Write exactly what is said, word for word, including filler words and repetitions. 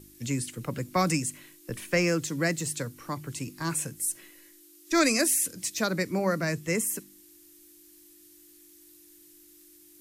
produced for public bodies that fail to register property assets. Joining us to chat a bit more about this,